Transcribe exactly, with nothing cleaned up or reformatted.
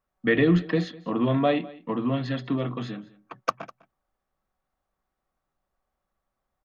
Bere ustez, orduan bai, orduan zehaztu beharko zen.